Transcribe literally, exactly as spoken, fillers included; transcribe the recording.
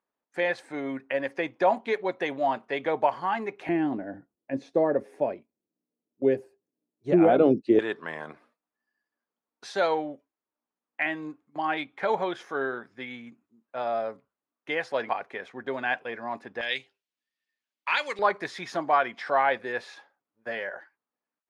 fast food, and if they don't get what they want, they go behind the counter and start a fight with. Yeah, whoever. I don't get it, man. So, and my co-host for the uh, Gaslighting podcast, we're doing that later on today. I would like to see somebody try this there.